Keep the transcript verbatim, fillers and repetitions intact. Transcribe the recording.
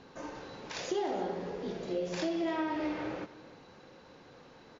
Тело и тресь экрана.